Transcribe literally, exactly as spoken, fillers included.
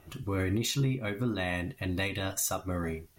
were initially overland and later submarine.